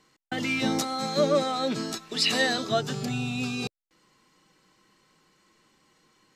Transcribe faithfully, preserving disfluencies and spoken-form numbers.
وشحال غادتني